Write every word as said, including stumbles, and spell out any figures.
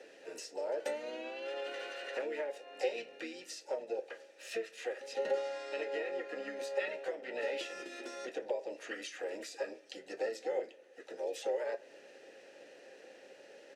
and smart. And we have eight beats on the fifth fret. And again, you can use any combination with the bottom three strings and keep the bass going. You can also add